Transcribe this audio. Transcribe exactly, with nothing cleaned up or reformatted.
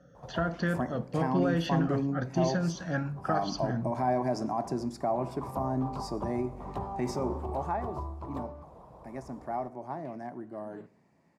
attracted a population of artisans helps. and craftsmen. Um, Ohio has an autism scholarship fund, so they, they so Ohio, you know, I guess I'm proud of Ohio in that regard.